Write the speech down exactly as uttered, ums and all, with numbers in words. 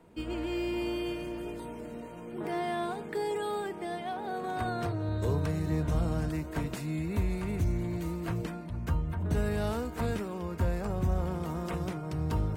दया करो दयावान, ओ मेरे मालिक जी दया करो दयावान।